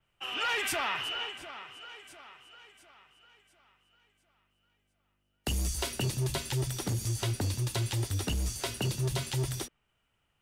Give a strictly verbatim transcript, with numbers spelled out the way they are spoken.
Later!